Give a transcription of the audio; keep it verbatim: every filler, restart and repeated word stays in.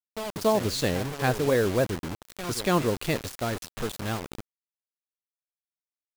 It's all the same, Hathaway or Weatherby. The scoundrel can't disguise his personality.